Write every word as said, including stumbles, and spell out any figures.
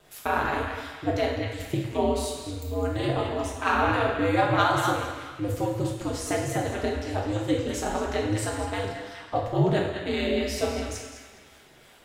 fra, hvordan vi fik vores munde og vores arme og ører meget sådan, med fokus på sanserne, hvordan de har udviklet sig, og hvordan det så har valgt at bruge dem øh, som mennesker.